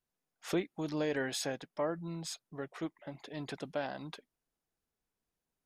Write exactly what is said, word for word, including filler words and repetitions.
Fleetwood later said Barden's recruitment into the band